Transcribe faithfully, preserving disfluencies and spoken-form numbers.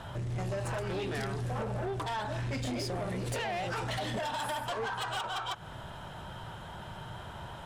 And that's how you do it. I'm sorry.